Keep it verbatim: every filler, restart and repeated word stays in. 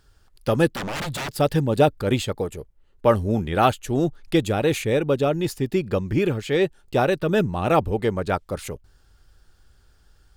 તમે તમારી જાત સાથે મજાક કરી શકો છો, પણ હું નિરાશ છું કે જ્યારે શેરબજારની સ્થિતિ ગંભીર હશે ત્યારે તમે મારા ભોગે મજાક કરશો.